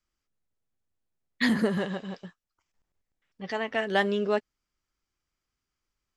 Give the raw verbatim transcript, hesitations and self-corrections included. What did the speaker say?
なかなかランニングは